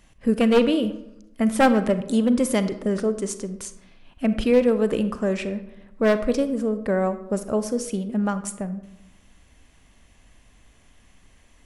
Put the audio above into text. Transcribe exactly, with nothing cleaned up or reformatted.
Who can they be? And some of them even descended a little distance, and peered over the enclosure, where a pretty little girl was also seen amongst them.